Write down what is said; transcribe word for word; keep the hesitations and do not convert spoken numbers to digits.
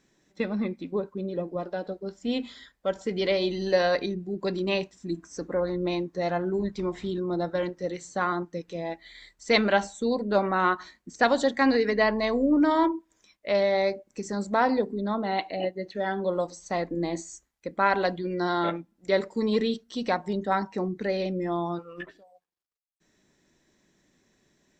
mettevano in T V e quindi l'ho guardato così. Forse direi il, il buco di Netflix, probabilmente era l'ultimo film davvero interessante che sembra assurdo, ma stavo cercando di vederne uno eh, che se non sbaglio, cui nome è The Triangle of Sadness, che parla di, un, di alcuni ricchi che ha vinto anche un premio, non so.